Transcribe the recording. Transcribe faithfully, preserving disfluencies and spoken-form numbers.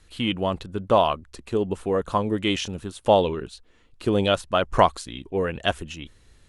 He had wanted the dog to kill before a congregation of his followers, killing us by proxy or in effigy.